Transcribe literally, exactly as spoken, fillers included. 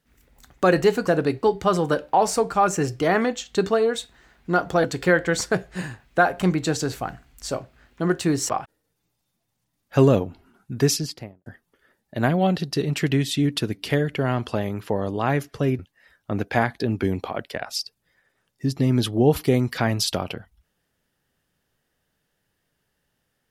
but a difficult, a big puzzle that also causes damage to players, not player to characters, that can be just as fun. So, number two is Spa. Hello, this is Tanner, and I wanted to introduce you to the character I'm playing for a live play on the Pact and Boon podcast. His name is Wolfgang Keinstadter.